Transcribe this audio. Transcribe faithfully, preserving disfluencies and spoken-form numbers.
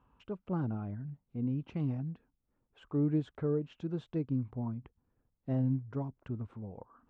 a flat iron in each hand, screwed his courage to the sticking point, and dropped to the floor.